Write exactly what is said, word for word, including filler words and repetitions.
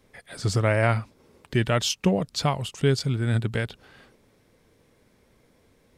Altså, så der er, det, der er et stort tavst flertal i den her debat,